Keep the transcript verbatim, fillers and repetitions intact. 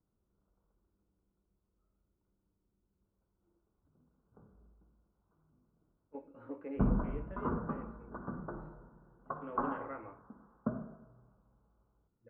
Ok, ok, está bien. Es, un, es una buena rama.